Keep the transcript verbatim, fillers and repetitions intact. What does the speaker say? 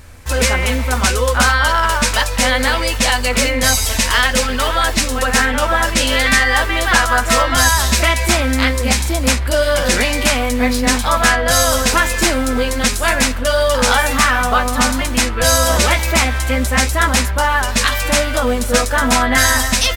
We're coming from all over. Back and now we can't get enough. I don't know about you, but I know about me, and I love me Papa so much. Getting and getting it good. Drinking, pressure overload. Costume, we not wearing clothes. All how, bottom in the road. Wet fat inside someone's bar. After we go in, so come on out.